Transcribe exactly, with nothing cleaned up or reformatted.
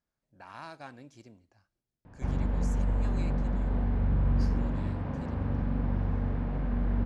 나아가는 길입니다. 그 길이 곧 생명의 길이요 구원의 길입니다.